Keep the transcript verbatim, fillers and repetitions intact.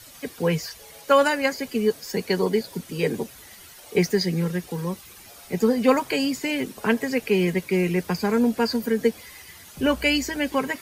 pues todavía se quedó, se quedó discutiendo este señor de color. Entonces yo lo que hice, antes de que, de que le pasaran un paso enfrente, lo que hice mejor de,